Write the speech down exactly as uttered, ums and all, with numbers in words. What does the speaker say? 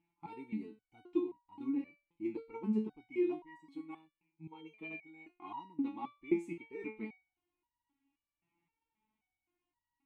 அறிவியல், தத்துவம், அதோட இந்த பிரபஞ்சத்தை பத்தி எல்லாம் பேச சொன்னா மணிக்கணக்குல ஆனந்தமா பேசிக்கிட்டே இருப்பேன்.